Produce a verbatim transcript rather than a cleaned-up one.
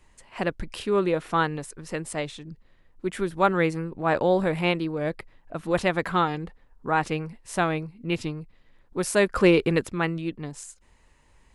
had a peculiar fineness of sensation, which was one reason why all her handiwork, of whatever kind, writing, sewing, knitting, was so clear in its minuteness.